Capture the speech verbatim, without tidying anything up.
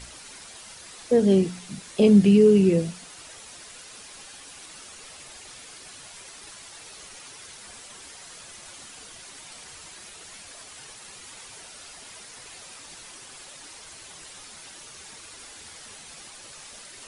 really imbue you.